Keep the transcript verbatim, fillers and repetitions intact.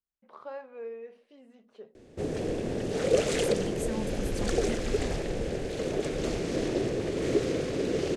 Preuve euh, physique. C'est une excellente question.